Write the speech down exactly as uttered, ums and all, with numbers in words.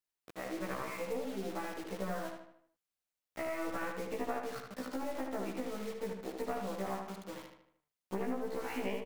تقريبا او حاجه، وبعد كده آه وبعد كده بقى بتختار التوقيت المناسب وبتبقى المواضيع اكتر. ولما بتروح هناك